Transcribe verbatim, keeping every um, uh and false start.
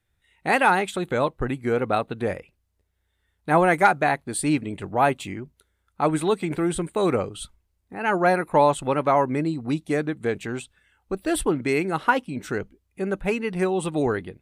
and I actually felt pretty good about the day. Now, when I got back this evening to write you, I was looking through some photos, and I ran across one of our many weekend adventures, with this one being a hiking trip in the Painted Hills of Oregon.